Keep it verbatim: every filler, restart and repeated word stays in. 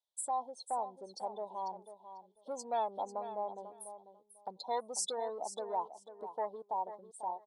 saw his friends in tender hands, his men among their mates, and told the story of the rest before he thought of himself.